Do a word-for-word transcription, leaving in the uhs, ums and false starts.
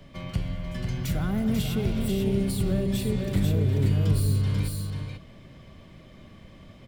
Trying to shake these wretched curves.